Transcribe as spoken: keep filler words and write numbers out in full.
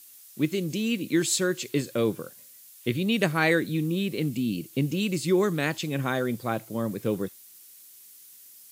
With Indeed, your search is over. If you need to hire, you need Indeed. Indeed is your matching and hiring platform with over